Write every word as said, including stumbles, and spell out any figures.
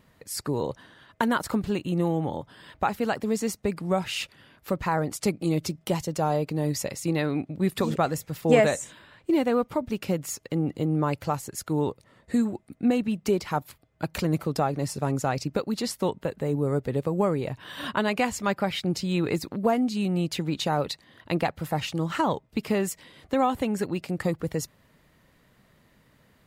at school. And that's completely normal. But I feel like there is this big rush for parents to, you know, to get a diagnosis. You know, we've talked about this before, yes. that, you know, there were probably kids in, in my class at school who maybe did have a clinical diagnosis of anxiety, but we just thought that they were a bit of a worrier. And I guess my question to you is, when do you need to reach out and get professional help? Because there are things that we can cope with as